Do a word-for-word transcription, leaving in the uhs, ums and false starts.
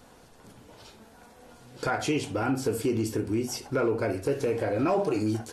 ca acești bani să fie distribuiți la localitățile care n-au primit